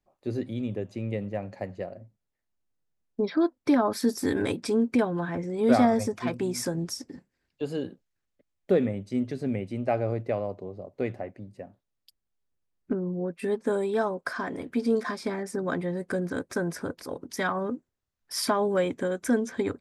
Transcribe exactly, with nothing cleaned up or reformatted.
就是以你的经验这样看下来。你说调是指美金调吗？还是因为对啊，现在美是台币金升值？就是对美金，就是美金大概会掉到多少？对台币这样。嗯，我觉得要看诶，毕竟它现在是完全是跟着政策走，只要稍微的政策有